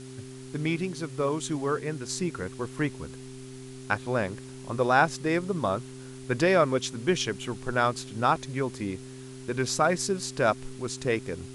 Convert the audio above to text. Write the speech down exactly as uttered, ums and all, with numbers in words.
The meetings of those who were in the secret were frequent. At length, on the last day of the month, the day on which the bishops were pronounced not guilty, the decisive step was taken.